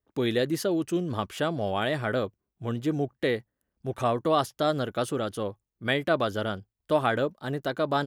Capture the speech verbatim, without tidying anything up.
पयल्या दिसा वचून म्हापश्यां म्होवाळें हाडप, म्हणजे मुकटें, मुखावटो आसता नरकासुराचो, मेळटा बाजारांत, तो हाडप आनी ताका बांद